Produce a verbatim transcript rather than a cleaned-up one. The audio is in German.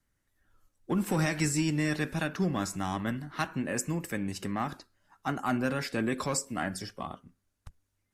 Unvorhergesehene Reparaturmaßnahmen hatten es notwendig gemacht, an anderer Stelle Kosten einzusparen.